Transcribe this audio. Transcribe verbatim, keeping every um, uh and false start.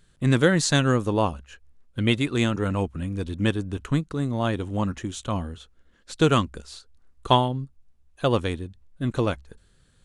In the very center of the lodge, immediately under an opening that admitted the twinkling light of one or two stars, stood Uncas, calm, elevated, and collected.